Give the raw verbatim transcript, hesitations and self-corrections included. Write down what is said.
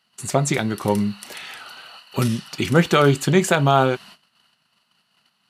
zwanzig angekommen und ich möchte euch zunächst einmal